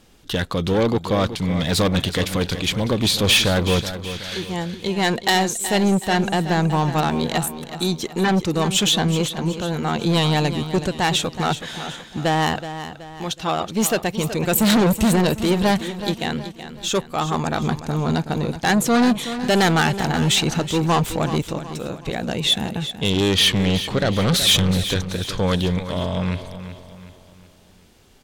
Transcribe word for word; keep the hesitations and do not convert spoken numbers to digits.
a dolgokat, ez ad nekik egyfajta kis magabiztosságot. Igen, igen, ez szerintem ebben van valami. Ezt így nem tudom, sosem néztem utána ilyen jellegű kutatásoknak, de most, ha visszatekintünk az elmúlt tizenöt évre, igen, sokkal hamarabb megtanulnak a nők táncolni, de nem általánosítható, van fordított példa is erre. És még korábban azt is említetted, hogy a